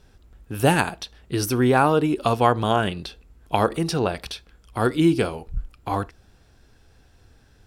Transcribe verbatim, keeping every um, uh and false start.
That is the reality of our mind, our intellect, our ego, our